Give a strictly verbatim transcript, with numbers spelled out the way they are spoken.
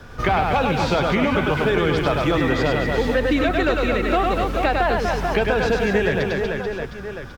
Catalsa, kilómetro cero, estación de Sants. Un vecino que lo tiene todo. Catalsa. Catalsa tiene el